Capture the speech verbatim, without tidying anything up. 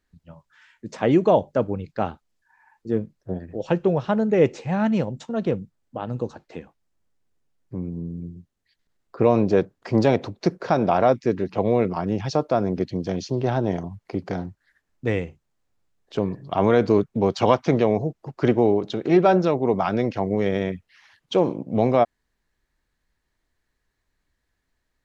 자유가 없다 보니까 이제 네. 뭐 활동을 하는데 제한이 엄청나게 많은 것 같아요. 음, 그런 이제 굉장히 독특한 나라들을 경험을 많이 하셨다는 게 굉장히 신기하네요. 그러니까 네, 좀 아무래도 뭐 저 같은 경우 혹- 그리고 좀 일반적으로 많은 경우에 좀 뭔가